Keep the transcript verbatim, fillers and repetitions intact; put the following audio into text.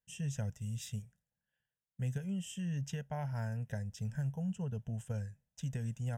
是小提醒。每个运势皆包含感情和工作的部分，记得一定要